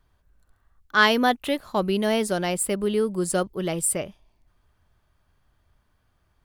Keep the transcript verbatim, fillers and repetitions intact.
আই মাতৃক সবিনয়ে জনাইছে বুলিও গুজৱ ওলাইছে